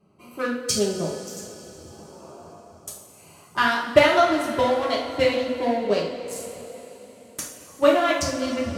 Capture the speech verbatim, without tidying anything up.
Fruit tingles. Uh, Bella was born at thirty-four weeks. When I delivered